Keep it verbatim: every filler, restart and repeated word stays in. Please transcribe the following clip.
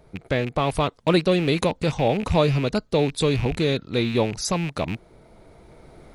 病爆發，我哋對美國嘅慷慨係咪得到最好嘅利用深感